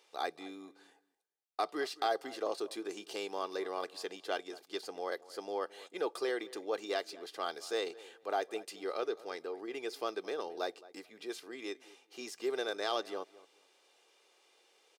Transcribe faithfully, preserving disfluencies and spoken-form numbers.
I do. I appreciate, I appreciate also too that he came on later on, like you said, he tried to give, give some more, some more, you know, clarity to what he actually was trying to say. But I think to your other point, though, reading is fundamental. Like if you just read it, he's given an analogy on